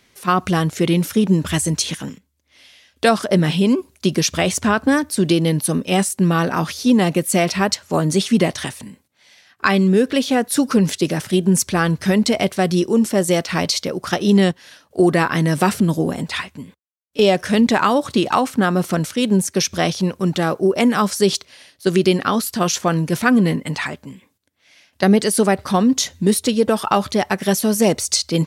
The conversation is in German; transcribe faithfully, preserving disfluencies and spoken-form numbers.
Fahrplan für den Frieden präsentieren. Doch immerhin, die Gesprächspartner, zu denen zum ersten Mal auch China gezählt hat, wollen sich wieder treffen. Ein möglicher zukünftiger Friedensplan könnte etwa die Unversehrtheit der Ukraine oder eine Waffenruhe enthalten. Er könnte auch die Aufnahme von Friedensgesprächen unter U N-Aufsicht sowie den Austausch von Gefangenen enthalten. Damit es soweit kommt, müsste jedoch auch der Aggressor selbst den